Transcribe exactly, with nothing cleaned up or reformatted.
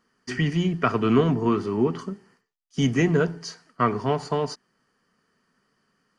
Suivi par de nombreux autres, qui dénotent un grand sens.